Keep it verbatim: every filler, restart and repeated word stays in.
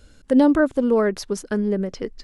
The number of the lords was unlimited.